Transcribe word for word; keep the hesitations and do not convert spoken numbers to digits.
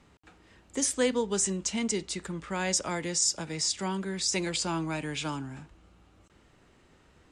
This label was intended to comprise artists of a stronger singer-songwriter genre.